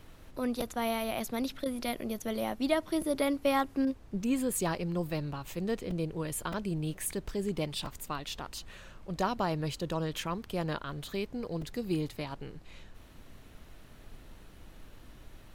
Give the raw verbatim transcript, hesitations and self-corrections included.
Und jetzt war er ja erstmal nicht Präsident und jetzt will er ja wieder Präsident werden. Dieses Jahr im November findet in den U S A die nächste Präsidentschaftswahl statt. Und dabei möchte Donald Trump gerne antreten und gewählt werden.